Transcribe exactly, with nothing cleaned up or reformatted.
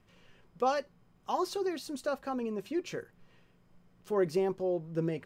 But also there's some stuff coming in the future. For example, the Make